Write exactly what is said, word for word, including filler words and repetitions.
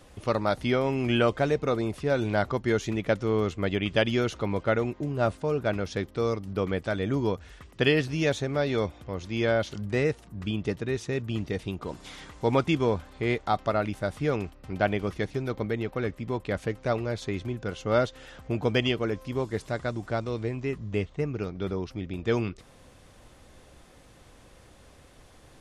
Formación local e provincial. Na COPE os sindicatos maioritarios convocaron unha folga no sector do metal e Lugo. Tres días en maio, os días dez, vinte e tres e vinte e cinco. O motivo é a paralización da negociación do convenio colectivo que afecta a unhas seis mil persoas, un convenio colectivo que está caducado dende decembro do dous mil vinte e un.